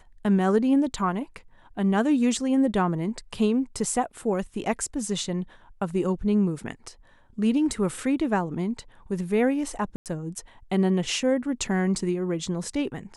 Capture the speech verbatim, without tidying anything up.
a melody in the tonic, another usually in the dominant, came to set forth the exposition of the opening movement, leading to a free development with various episodes and an assured return to the original statement.